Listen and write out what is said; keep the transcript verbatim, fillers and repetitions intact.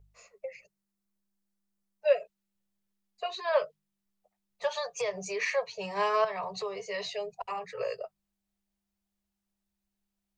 对，就是就是剪辑视频啊，然后做一些宣发之类的。